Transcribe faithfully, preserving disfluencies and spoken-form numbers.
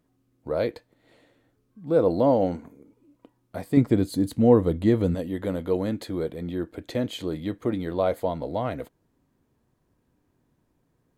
right? Let alone, I think that it's it's more of a given that you're going to go into it and you're potentially, you're putting your life on the line.